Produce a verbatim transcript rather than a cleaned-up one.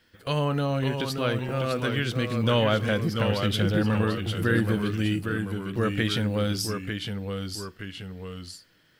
Oh no, you're oh, just no, like, you're, uh, just like you're just making. Uh, no, I've had these no, conversations. I remember very vividly, very vividly where a patient was, where a patient was, where a patient was.